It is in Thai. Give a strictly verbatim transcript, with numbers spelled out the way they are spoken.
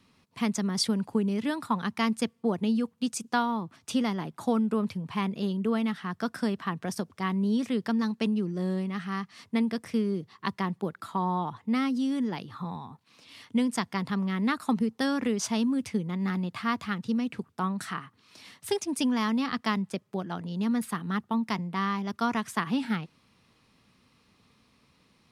แพนจะมาชวนคุยในเรื่องของอาการเจ็บปวดในยุคดิจิทัลที่หลายๆคนรวมถึงแพนเองด้วยนะคะก็เคยผ่านประสบการณ์นี้หรือกำลังเป็นอยู่เลยนะคะนั่นก็คืออาการปวดคอหน้ายื่นไหล่ห่อเนื่องจากการทำงานหน้าคอมพิวเตอร์หรือใช้มือถือนานๆในท่าทางที่ไม่ถูกต้องค่ะซึ่งจริงๆแล้วเนี่ยอาการเจ็บปวดเหล่านี้เนี่ยมันสามารถป้องกันได้แล้วก็รักษาให้หาย